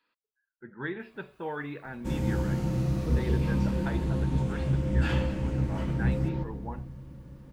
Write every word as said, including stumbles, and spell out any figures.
The greatest authority on meteorites stated that the height of its first appearance was about ninety or one